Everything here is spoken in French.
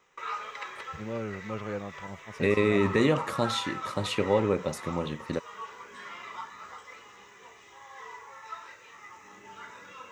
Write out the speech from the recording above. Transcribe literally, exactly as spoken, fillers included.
Mais moi, je- moi, je regarde en, en français, c'est Et vraiment. d'ailleurs, Crunchy, Crunchyroll, ouais, parce que moi j'ai pris la